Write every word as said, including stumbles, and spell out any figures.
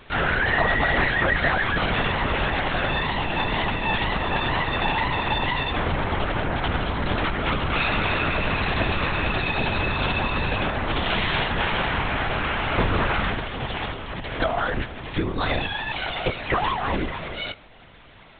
Darn, too late. It's gone.